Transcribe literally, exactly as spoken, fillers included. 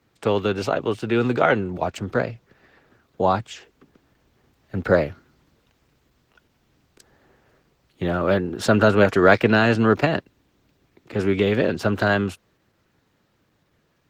told the disciples to do in the garden, watch and pray. Watch and pray. You know, and sometimes we have to recognize and repent because we gave in. Sometimes